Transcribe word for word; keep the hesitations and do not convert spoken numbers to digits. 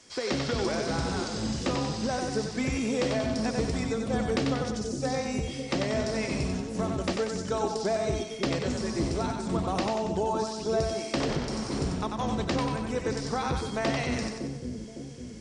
Well, I'm so blessed to be here. Let me be the very first to say, hailing from the Frisco Bay, in the city blocks where my homeboys play. I'm on the corner giving props, man.